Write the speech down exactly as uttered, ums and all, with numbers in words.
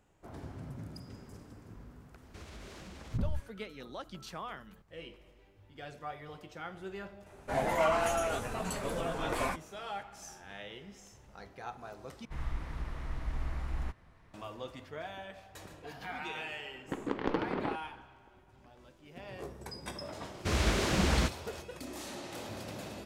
Don't forget your Lucky Charm. Hey, you guys brought your Lucky Charms with you? Uh, one of my lucky socks. Nice. I got my lucky... My lucky trash. What'd you nice. Get? I got my lucky head.